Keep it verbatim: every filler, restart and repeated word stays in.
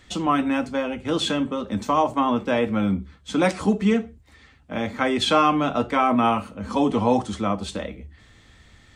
Mastermind netwerk, heel simpel, in twaalf maanden tijd met een select groepje uh, ga je samen elkaar naar grotere hoogtes laten stijgen.